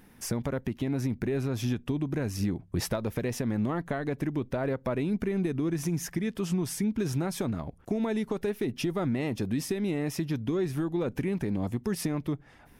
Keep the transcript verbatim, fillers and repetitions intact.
são para pequenas empresas de todo o Brasil. O Estado oferece a menor carga tributária para empreendedores inscritos no Simples Nacional, com uma alíquota efetiva média do I C M S de dois vírgula trinta e nove por cento,